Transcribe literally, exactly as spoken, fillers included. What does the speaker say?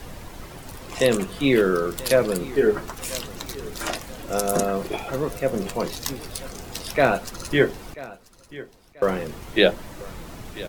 Tim here, Kevin here. Uh, I wrote Kevin twice. Scott here. Scott here. Brian. Yeah. Yeah.